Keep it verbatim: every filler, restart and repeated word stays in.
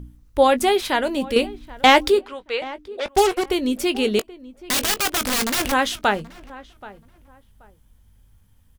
পর্যায় সারণীতে একই গ্রুপে উপর হতে নিচে গেলে বিভাগগত ধর্ম হ্রাস পায়।